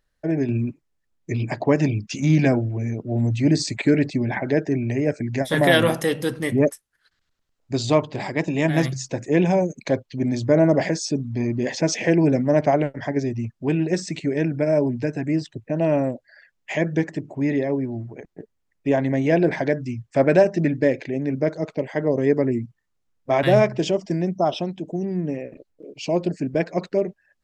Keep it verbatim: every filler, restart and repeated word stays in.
ال- الاكواد التقيله و- وموديول السكيورتي والحاجات اللي هي في عشان الجامعه كده اللي رحت الدوت هي نت. بالظبط الحاجات اللي هي الناس اي. بتستثقلها، كانت بالنسبه لي انا بحس ب- باحساس حلو لما انا اتعلم حاجه زي دي. والاس كيو ال بقى والداتابيز كنت انا بحب اكتب كويري قوي، و يعني ميال للحاجات دي، فبدات بالباك لان الباك اكتر حاجه قريبه ليا. اي. بعدها اكتشفت ان انت عشان تكون شاطر في الباك اكتر